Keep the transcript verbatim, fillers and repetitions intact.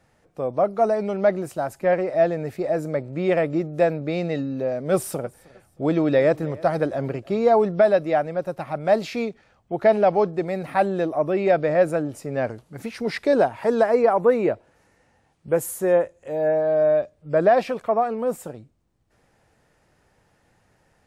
ضجة لأنه المجلس العسكري قال إن في أزمة كبيرة جدا بين مصر والولايات المتحدة الأمريكية، والبلد يعني ما تتحملش، وكان لابد من حل القضية بهذا السيناريو. مفيش مشكلة، حل أي قضية، بس بلاش القضاء المصري.